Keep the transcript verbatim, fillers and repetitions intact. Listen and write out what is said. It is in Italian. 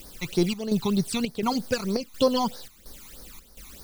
che vivono in condizioni che non permettono